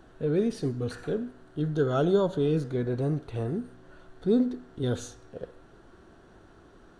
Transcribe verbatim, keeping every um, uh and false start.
A very simple script. If the value of a is greater than ten, print yes.